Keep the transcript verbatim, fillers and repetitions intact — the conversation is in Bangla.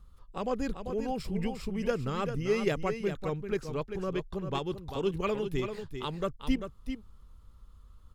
আমাদের কোনো সুযোগ সুবিধা না দিয়েই অ্যাপার্টমেন্ট কমপ্লেক্স রক্ষণাবেক্ষণ বাবদ খরচ বাড়ানোতে আমরা তীব্র